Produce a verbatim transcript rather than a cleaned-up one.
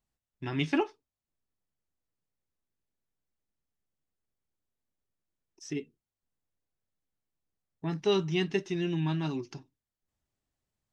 ¿Mamíferos? Sí. ¿Cuántos dientes tiene un humano adulto?